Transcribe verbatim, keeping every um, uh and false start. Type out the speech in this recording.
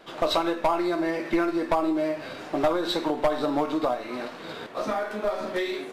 असांजे पाणीअ में पीअण जे पाणी में नवे सैकड़ो पॉइज़न मौजूदु आहे। हींअर असां अचूं था सभई